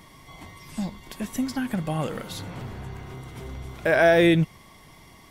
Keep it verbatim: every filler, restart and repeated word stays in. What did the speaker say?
Oh, that thing's not gonna bother us. I, I